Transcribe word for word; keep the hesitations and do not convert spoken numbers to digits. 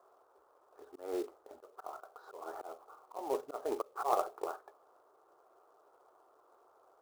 is made into products. So I have almost nothing but product left.